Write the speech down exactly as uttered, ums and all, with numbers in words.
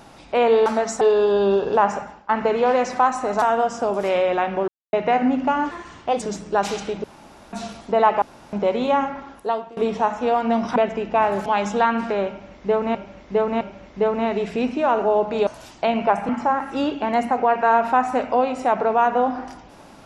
El, el, las anteriores fases han hablado sobre la envolvente térmica, el, la sustitución de la carpintería, la utilización de un vertical como aislante de un, de un, de un edificio, algo obvio en Castilla, y en esta cuarta fase hoy se ha aprobado